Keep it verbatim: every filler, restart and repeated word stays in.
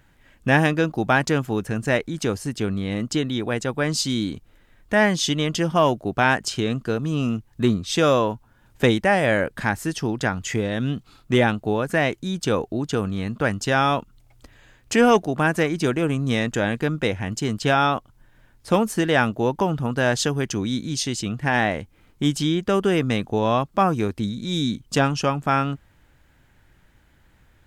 南韩跟古巴政府曾在一九四九年建立外交关系，但十年之后，古巴前革命领袖斐戴尔·卡斯楚掌权，两国在一九五九年断交。之后，古巴在一九六零年转而跟北韩建交，从此两国共同的社会主义意识形态以及都对美国抱有敌意，将双方